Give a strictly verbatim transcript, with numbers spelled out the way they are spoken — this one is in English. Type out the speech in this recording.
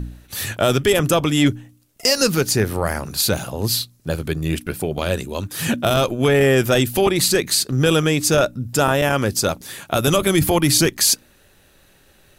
Uh, the B M W innovative round cells, never been used before by anyone, uh, with a forty-six millimeter diameter. Uh, they're not going to be forty-six